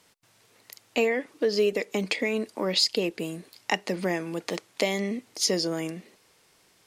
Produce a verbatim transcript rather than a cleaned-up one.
Air was either entering or escaping at the rim with a thin sizzling.